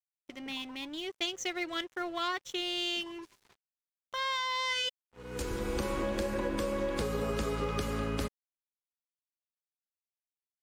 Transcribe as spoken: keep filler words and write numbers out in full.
to the main menu. Thanks everyone for watching. Bye!